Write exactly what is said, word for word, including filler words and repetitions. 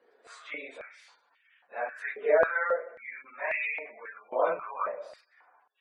Jesus, that together you may with one voice